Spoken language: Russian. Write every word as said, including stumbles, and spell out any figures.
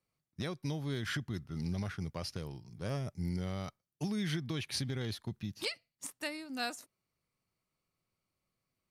Я вот новые шипы на машину поставил, да, на лыжи дочке собираюсь купить. Стою у нас